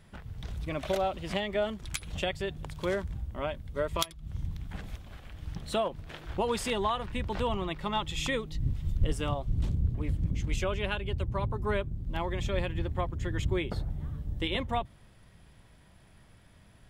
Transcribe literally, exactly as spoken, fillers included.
He's gonna pull out his handgun, checks it, it's clear, all right, verified. So, what we see a lot of people doing when they come out to shoot is they'll, we've, we showed you how to get the proper grip, now we're gonna show you how to do the proper trigger squeeze. The improper